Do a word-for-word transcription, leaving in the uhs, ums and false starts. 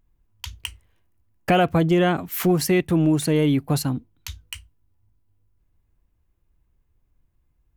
Kala fajira fuu sey to Muusa yahi kosam.